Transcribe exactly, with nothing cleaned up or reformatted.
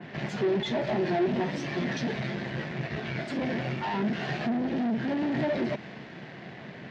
screenshot and run that screenshot. So, um,